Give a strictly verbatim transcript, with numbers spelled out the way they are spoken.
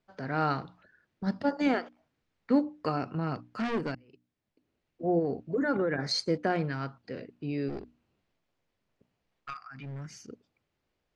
たら、またね、どっか、まあ、海外をブラブラしてたいなっていうあります。